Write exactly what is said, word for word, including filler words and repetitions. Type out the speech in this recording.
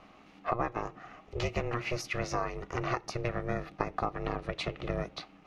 However, Gigan refused to resign and had to be removed by Governor Richard Lewitt.